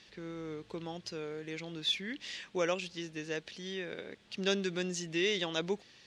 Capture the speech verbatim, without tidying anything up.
que commentent les gens dessus. Ou alors j'utilise des applis qui me donnent de bonnes idées, il y en a beaucoup.